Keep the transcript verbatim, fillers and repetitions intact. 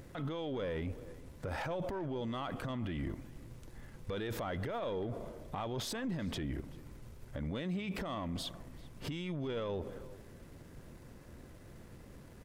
go away, the Helper will not come to you. But if I go, I will send him to you. And when he comes, he will